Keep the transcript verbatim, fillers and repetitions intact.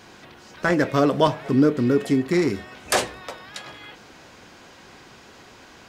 tay đã phở là bo tụm nớp tụm nớp trên kia